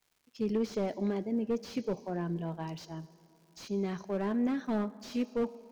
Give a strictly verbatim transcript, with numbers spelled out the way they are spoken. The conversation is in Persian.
کیلوشه اومده میگه چی بخورم لاغر شم. چی نخورم نه ها، چی بخورم